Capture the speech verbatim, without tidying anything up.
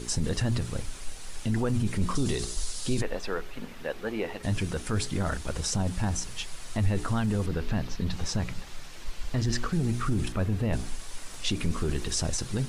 listened attentively, and when he concluded, gave it as her opinion that Lydia had entered the first yard by the side passage, and had climbed over the fence into the second. As is clearly proved by the veil, she concluded decisively,